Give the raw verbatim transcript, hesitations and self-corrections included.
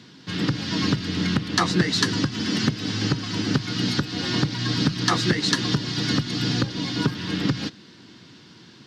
House Nation. House Nation.